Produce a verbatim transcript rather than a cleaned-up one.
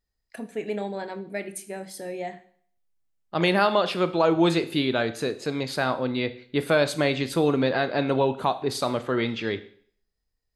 completely normal and I'm ready to go. So yeah. I mean, how much of a blow was it for you though to to miss out on your your first major tournament and, and the World Cup this summer through injury?